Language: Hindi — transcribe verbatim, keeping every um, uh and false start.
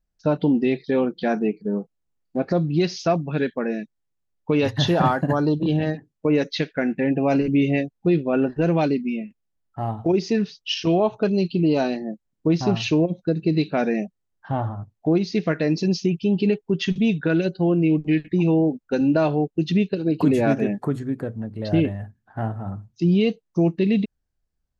का तुम देख रहे हो और क्या देख रहे हो। मतलब ये सब भरे पड़े हैं। कोई अच्छे आर्ट वाले भी हैं, कोई अच्छे कंटेंट वाले भी हैं, कोई वल्गर वाले भी हैं। हाँ। कोई सिर्फ शो ऑफ करने के लिए आए हैं, कोई सिर्फ हाँ। शो ऑफ करके दिखा रहे हैं, हाँ। हाँ। कोई सिर्फ अटेंशन सीकिंग के लिए कुछ भी गलत हो, न्यूडिटी हो, गंदा हो, कुछ भी करने के कुछ लिए आ भी रहे हैं। कुछ भी करने के लिए आ रहे ठीक। हैं। हाँ हाँ। तो ये टोटली